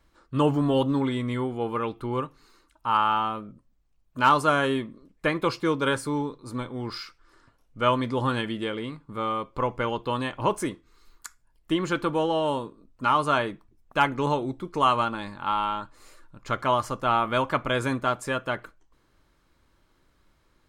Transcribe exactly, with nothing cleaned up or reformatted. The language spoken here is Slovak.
novú módnu líniu vo World Tour a naozaj tento štýl dresu sme už veľmi dlho nevideli v pro pelotóne, hoci tým, že to bolo naozaj tak dlho ututlávané a čakala sa tá veľká prezentácia, tak